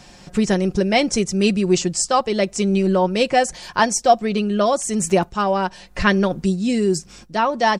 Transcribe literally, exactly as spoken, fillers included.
and implement it. Maybe we should stop electing new lawmakers and stop reading laws since their power cannot be used. Dauda